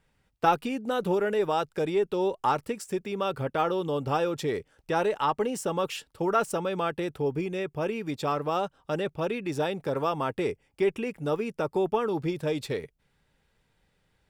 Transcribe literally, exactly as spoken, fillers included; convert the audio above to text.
તાકીદના ધોરણે વાત કરીએ તો, આર્થિક સ્થિતિમાં ઘટાડો નોંધાયો છે ત્યારે આપણી સમક્ષ થોડા સમય માટે થોભીને ફરી વિચારવા અને ફરી ડિઝાઇન કરવા માટે કેટલીક નવી તકો પણ ઊભી થઈ છે.